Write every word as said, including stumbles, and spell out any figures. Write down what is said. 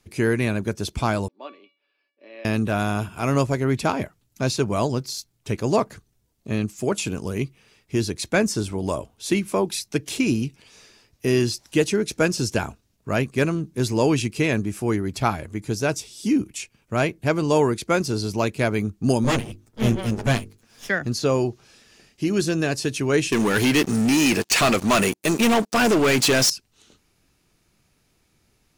Security, and I've got this pile of money, and uh, I don't know if I can retire. I said, well, let's take a look. And fortunately, his expenses were low. See, folks, the key is get your expenses down, right? Get them as low as you can before you retire, because that's huge, right? Having lower expenses is like having more money in, mm-hmm. in the bank. Sure. And so he was in that situation where he didn't need a ton of money. And, you know, by the way, Jess,